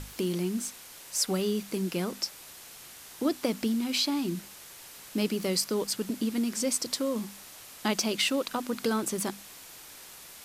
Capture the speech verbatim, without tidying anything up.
feelings, swathed in guilt? Would there be no shame? Maybe those thoughts wouldn't even exist at all. I take short upward glances at...